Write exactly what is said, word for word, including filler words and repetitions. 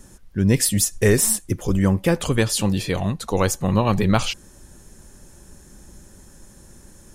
Le Nexus S est produit en quatre versions différentes correspondant à des marchés.